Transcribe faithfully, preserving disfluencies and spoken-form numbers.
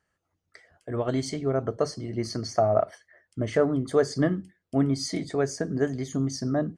Lweɣlis-a yura-d aṭas n yidlisen s taɛrabt, maca win yettwassnen, win yis yettwassen d adlis umi semman